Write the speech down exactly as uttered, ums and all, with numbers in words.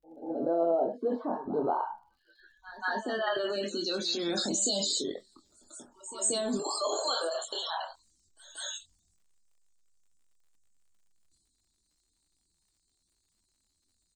我们的资产，对吧？啊，现在的问题就是很现实，首先如何获得资产？